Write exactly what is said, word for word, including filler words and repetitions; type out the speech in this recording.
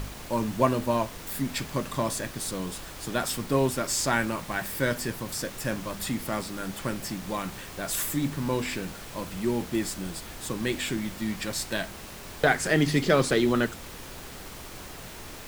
on one of our future podcast episodes. So that's for those that sign up by thirtieth of September two thousand twenty-one. That's free promotion of your business. So make sure you do just that. Jax, anything else that you want to